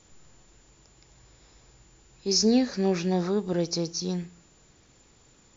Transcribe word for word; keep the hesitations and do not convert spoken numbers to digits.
из них нужно выбрать один